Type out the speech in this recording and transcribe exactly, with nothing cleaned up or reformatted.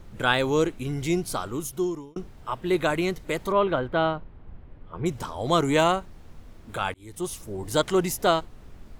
Driver engine चालूच दवरून आपले गाडयेंत पेत्रोल घालता. आमी धांव मारूया? गाडयेचो स्फोट जातलो दिसता.